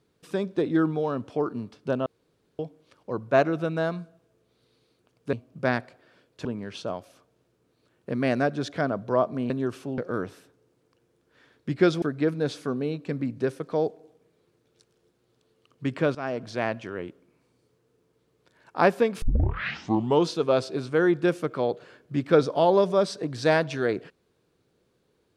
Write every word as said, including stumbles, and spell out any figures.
think that you're more important than other people or better than them, then back to yourself. And man, that just kind of brought me in your fool to earth. Because forgiveness for me can be difficult because I exaggerate. I think for most of us it's very difficult because all of us exaggerate.